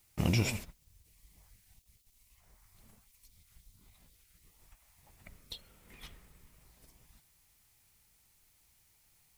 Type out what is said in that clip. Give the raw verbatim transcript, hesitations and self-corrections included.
No, giusto.